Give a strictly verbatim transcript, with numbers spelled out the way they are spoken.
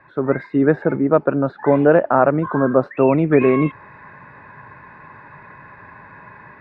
sovversiva e serviva per nascondere armi come bastoni, veleni,